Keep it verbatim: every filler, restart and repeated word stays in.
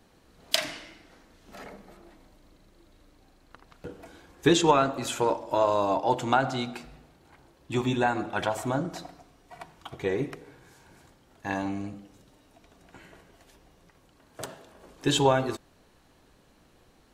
This one is for uh, automatic U V lamp adjustment. Okay, and this one is